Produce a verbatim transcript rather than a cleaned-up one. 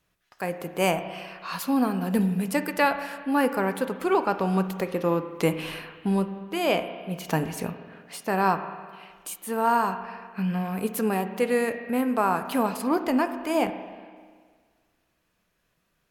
とか言ってて、あ、そうなんだ。でもめちゃくちゃうまいからちょっとプロかと思ってたけどって思って見てたんですよ。そしたら、実は、あの、いつもやってるメンバー、今日は揃ってなくて、